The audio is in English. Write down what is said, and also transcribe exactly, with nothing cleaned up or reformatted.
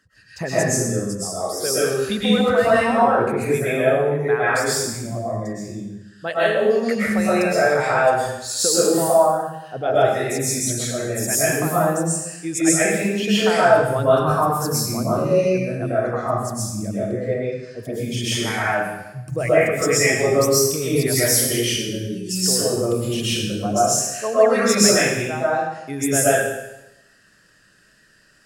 tens, tens of millions of dollars. So, so people are playing hard because they know it matters to people on their team. My, My only complaint I have so far about the in-season tournament semifinals is I think you should have one conference be one day and the other conference be the other day. I think you should have, like, like for example, those games yesterday should have been East or those games should have been West. The only reason I think that is that